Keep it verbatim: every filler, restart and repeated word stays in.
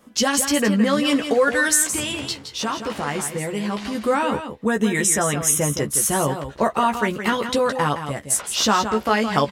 Just hit a million orders stage. Shopify's there to help you grow. Whether you're selling scented soap or offering outdoor outfits, Shopify helps